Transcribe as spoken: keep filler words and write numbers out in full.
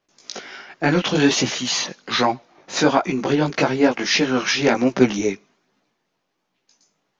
Un autre de ses fils, Jean, fera une brillante carrière de chirurgie à Montpellier.